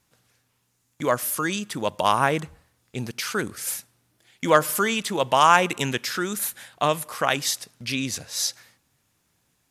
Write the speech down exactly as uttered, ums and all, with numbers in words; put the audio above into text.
You are free to abide in the truth. You are free to abide in the truth of Christ Jesus.